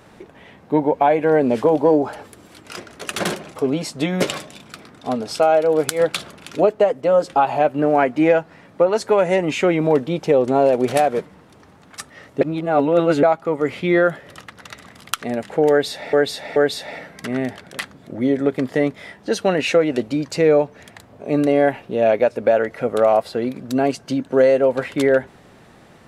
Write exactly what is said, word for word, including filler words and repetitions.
Go-Go Eider and the Go-Go police dude on the side over here. What that does, I have no idea. But let's go ahead and show you more details now that we have it. Then you know, a little lizard dock over here, and of course, of course, of course, yeah, weird looking thing. Just want to show you the detail in there. Yeah, I got the battery cover off, so you, nice deep red over here.